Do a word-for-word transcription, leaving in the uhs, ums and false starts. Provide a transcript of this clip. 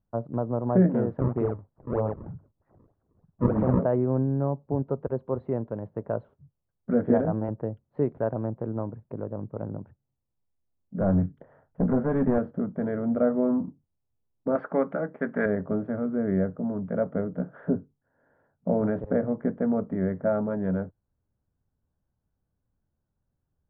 más, más normal sí, que no, sentir ochenta y uno punto tres por ciento en este caso. ¿Prefieres? Claramente, sí, claramente el nombre, que lo llamen por el nombre. Dale. ¿Qué preferirías tú, tener un dragón mascota que te dé consejos de vida como un terapeuta? ¿O un Ok. espejo que te motive cada mañana?